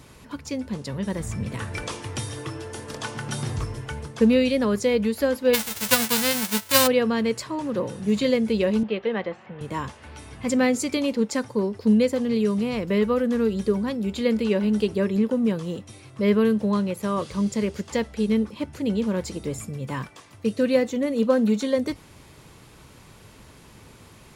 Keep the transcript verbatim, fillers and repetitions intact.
확진 판정을 받았습니다. 금요일인 어제 뉴사우스웨일즈 주정부는 육 개월여 만에 처음으로 뉴질랜드 여행객을 맞았습니다. 하지만 시드니 도착 후 국내선을 이용해 멜버른으로 이동한 뉴질랜드 여행객 열일곱 명이 멜버른 공항에서 경찰에 붙잡히는 해프닝이 벌어지기도 했습니다. 빅토리아주는 이번 뉴질랜드